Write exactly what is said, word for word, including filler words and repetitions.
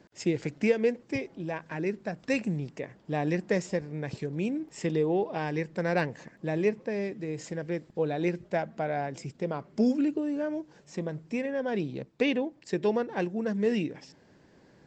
Sí, efectivamente, la alerta técnica, la alerta de Cernagiomín se elevó a alerta naranja. La alerta de, de Senapred o la alerta para el sistema público, digamos, se mantiene en amarilla, pero se toman algunas medidas.